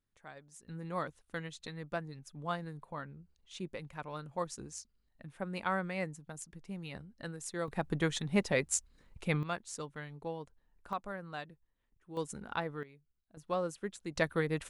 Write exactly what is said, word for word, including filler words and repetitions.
Tribes in the north furnished in abundance wine and corn, sheep and cattle and horses, and from the Aramaeans of Mesopotamia and the Syro-Cappadocian Hittites came much silver and gold, copper and lead, jewels and ivory, as well as richly decorated